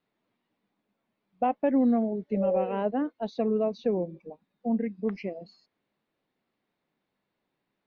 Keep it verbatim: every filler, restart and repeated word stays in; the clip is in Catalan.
Va per una última vegada a saludar el seu oncle, un ric burgès.